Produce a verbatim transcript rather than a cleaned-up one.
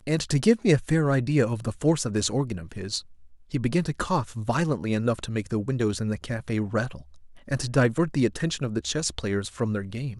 And to give me a fair idea of the force of this organ of his, he began to cough violently enough to make the windows in the cafe rattle, and to divert the attention of the chess players from their game.